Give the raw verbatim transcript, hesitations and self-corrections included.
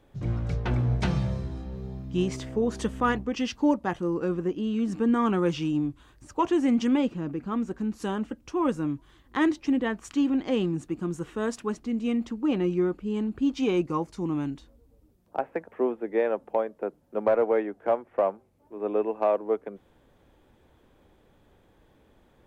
East forced to fight British court battle over the E U's banana regime. Squatters in Jamaica becomes a concern for tourism. And Trinidad's Stephen Ames becomes the first West Indian to win a European P G A golf tournament. I think it proves again a point that no matter where you come from, with a little hard work and